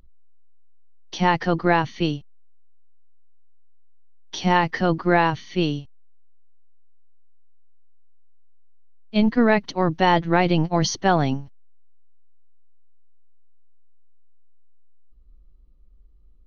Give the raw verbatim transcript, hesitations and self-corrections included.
Cacography. Cacography. Incorrect or bad writing or spelling.